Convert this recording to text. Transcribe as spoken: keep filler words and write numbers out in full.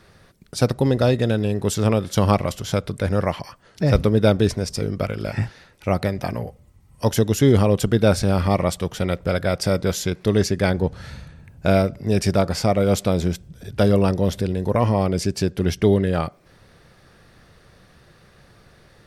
Sä et ole kumminkaan ikinä, niin kuin sä sanoit, että se on harrastus, sä et ole tehnyt rahaa. Ei. Sä et ole mitään bisnestä ympärille Ei. rakentanut. Onko joku syy, haluatko pitää sen ihan harrastuksen, että pelkäät sä, että jos siitä tulisi ikään kuin, ää, niin että siitä alkaisi saada jostain syystä tai jollain konstilla niin kuin rahaa, niin sitten siitä tulisi duunia.